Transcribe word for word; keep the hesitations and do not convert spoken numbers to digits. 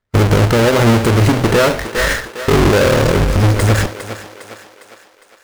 طبعا واضح ان التدريب بتاعك